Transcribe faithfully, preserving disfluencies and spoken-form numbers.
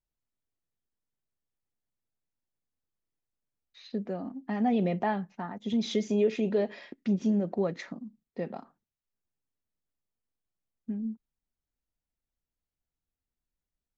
是的，哎，那也没办法，就是你实习又是一个必经的过程，对吧？嗯